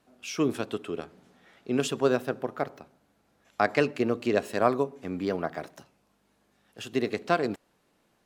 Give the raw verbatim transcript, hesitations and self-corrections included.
su infraestructura. Y no se puede hacer por carta. Aquel que no quiere hacer algo envía una carta. Eso tiene que estar en